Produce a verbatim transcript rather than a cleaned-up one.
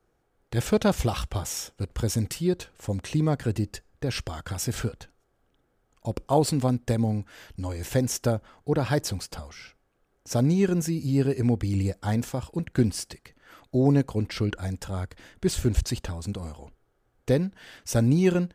Der Fürther Flachpass wird präsentiert vom Klimakredit der Sparkasse Fürth. Ob Außenwanddämmung, neue Fenster oder Heizungstausch. Sanieren Sie Ihre Immobilie einfach und günstig, ohne Grundschuldeintrag bis fünfzigtausend Euro. Denn Sanieren